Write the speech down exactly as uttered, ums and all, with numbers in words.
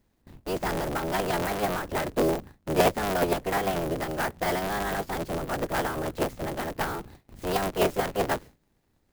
ఈ సందర్భంగా ఎమ్మెల్యే మాట్లాడుతూ దేశంలో ఎక్కడా లేని విధంగా తెలంగాణలో సంక్షేమ పథకాలు అమలు చేస్తున్న ఘనత సీఎం కేసీఆర్కి